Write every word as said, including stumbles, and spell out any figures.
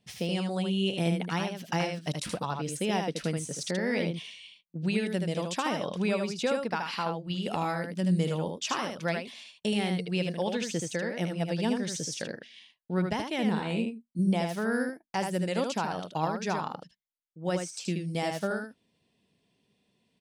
family. And I have, I have a tw- obviously I have a twin sister, and we're the middle child. We always joke about how we are the middle child, right? And we have an older sister and we have a younger sister. Rebecca and I never, as the middle child, our job was to never